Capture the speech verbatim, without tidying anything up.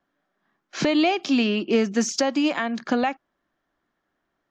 Philately is the study and collection